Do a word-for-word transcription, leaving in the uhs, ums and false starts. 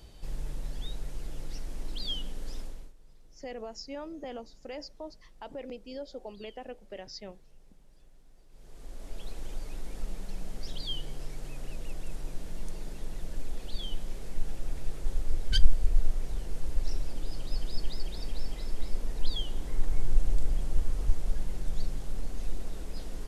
La conservación de los frescos ha permitido su completa recuperación.